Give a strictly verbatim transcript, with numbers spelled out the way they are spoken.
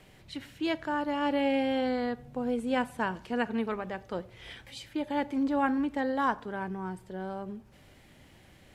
Și fiecare are poezia sa, chiar dacă nu e vorba de actori. Și fiecare atinge o anumită latură a noastră.